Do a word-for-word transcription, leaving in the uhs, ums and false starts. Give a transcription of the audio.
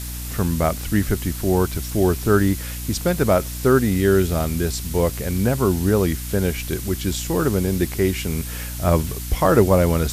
from about three fifty-four to four thirty. He spent about thirty years on this book and never really finished it, which is sort of an indication of part of what I want to